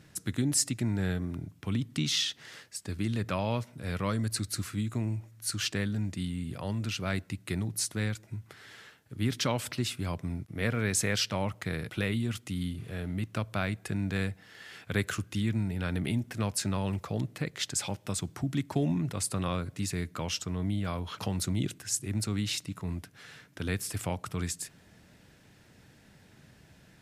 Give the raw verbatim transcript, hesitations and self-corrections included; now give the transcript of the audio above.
Begünstigen ähm, politisch ist der Wille da, äh, Räume zu, zur Verfügung zu stellen, die andersweitig genutzt werden. Wirtschaftlich, wir haben mehrere sehr starke Player, die äh, Mitarbeitende rekrutieren in einem internationalen Kontext. Es hat also Publikum, das dann auch diese Gastronomie auch konsumiert. Das ist ebenso wichtig. Und der letzte Faktor ist